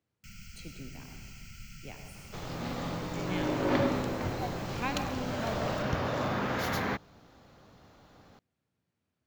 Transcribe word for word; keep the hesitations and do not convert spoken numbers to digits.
to do that. Yes. Now, how do we help?